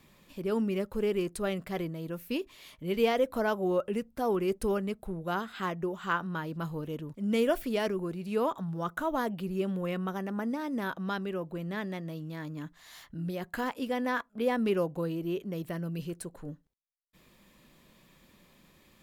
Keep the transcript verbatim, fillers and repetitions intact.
rĩaumire kũrĩ rĩtwa Nkari Nairobi rĩrĩa rĩkoragwo rĩtaũrĩtwo nĩ kuuga handũ ha maĩ mahoreru. Nairobi yarugũririo mwaka wa ngiri ĩmwe magana manana ma mĩrongo ĩnana na inyanya, mĩaka igana rĩa mĩrongo ĩrĩ na ithano mĩhĩtũku.